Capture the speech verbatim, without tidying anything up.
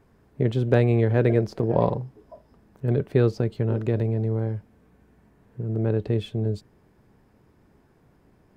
You're just banging your head against the wall, and it feels like you're not getting anywhere. And the meditation is